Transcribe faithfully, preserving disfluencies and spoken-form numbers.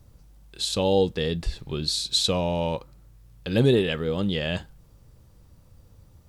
Saul did was Saul eliminated everyone, yeah.